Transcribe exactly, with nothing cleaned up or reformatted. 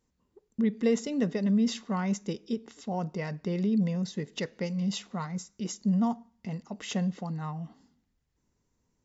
Replacing the Vietnamese rice they eat for their daily meals with Japanese rice is not an option for now.